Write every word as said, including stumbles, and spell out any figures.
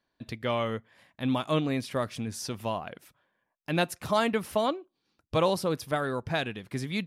to go, and my only instruction is survive. And that's kind of fun, but also it's very repetitive, because if you